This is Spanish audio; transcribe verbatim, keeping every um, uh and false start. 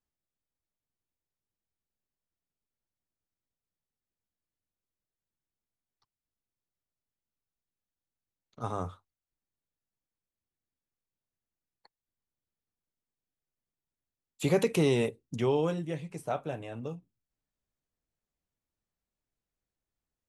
Ajá. Fíjate que yo el viaje que estaba planeando,